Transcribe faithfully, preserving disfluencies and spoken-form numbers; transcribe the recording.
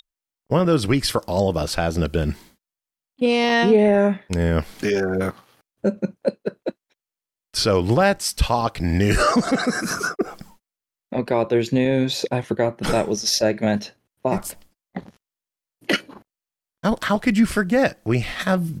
One of those weeks for all of us, hasn't it been? Yeah. Yeah. Yeah. Yeah. So let's talk news. Oh God, there's news. I forgot that that was a segment. Fuck. How how could you forget? We have